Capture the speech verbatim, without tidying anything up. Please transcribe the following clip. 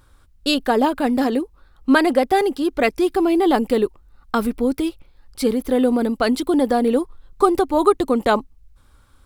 ఈ కళాఖండాలు మన గతానికి ప్రత్యేకమైన లంకెలు, అవి పోతే చరిత్రలో మనం పంచుకున్న దానిలో కొంత పోగొట్టుకుంటాం.